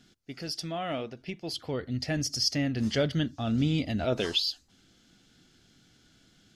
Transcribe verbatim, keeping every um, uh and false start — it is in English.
Because tomorrow the People's Court intends to stand in judgment on me and others.